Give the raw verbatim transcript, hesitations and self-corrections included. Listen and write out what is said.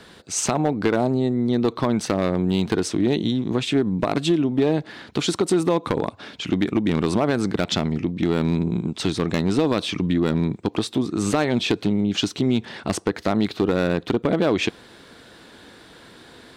Samo granie nie do końca mnie interesuje i właściwie bardziej lubię to wszystko, co jest dookoła. Czyli lubię, lubiłem rozmawiać z graczami, lubiłem coś zorganizować, lubiłem po prostu zająć się tymi wszystkimi aspektami, które, które pojawiały się.